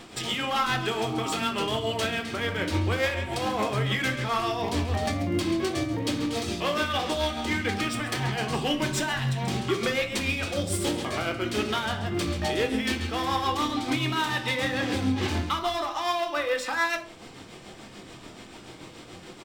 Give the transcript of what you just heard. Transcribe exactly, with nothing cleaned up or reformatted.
You I don't, cause I'm lonely, baby, waiting for you to call. Well, I want you to kiss me and hold me tight. You make me oh so happy tonight. If you call on me, my dear, I'm gonna always have